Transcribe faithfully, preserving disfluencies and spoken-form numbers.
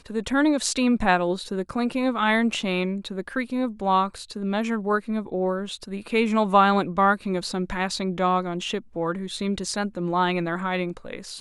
to the turning of steam paddles, to the clinking of iron chain, to the creaking of blocks, to the measured working of oars, to the occasional violent barking of some passing dog on shipboard who seemed to scent them lying in their hiding place.